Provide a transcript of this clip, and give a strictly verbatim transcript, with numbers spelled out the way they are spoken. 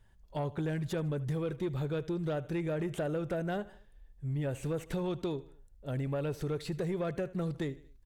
ऑकलँडच्या मध्यवर्ती भागातून रात्री गाडी चालवताना मी अस्वस्थ होतो आणि मला सुरक्षितही वाटत नव्हते.